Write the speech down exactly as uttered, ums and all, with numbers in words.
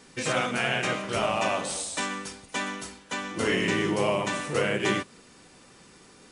It's a man of class. We want Freddie.